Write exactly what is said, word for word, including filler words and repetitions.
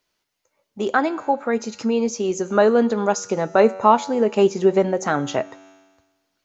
The unincorporated communities of Moland and Ruskin are both partially located within the township.